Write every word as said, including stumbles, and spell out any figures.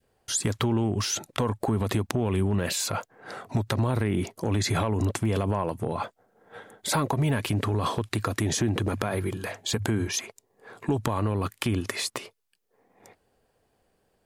ja Toulouse torkkuivat jo puoliunessa, mutta Marie olisi halunnut vielä valvoa. Saanko minäkin tulla Hottikatin syntymäpäiville, se pyysi. Lupaan olla kiltisti.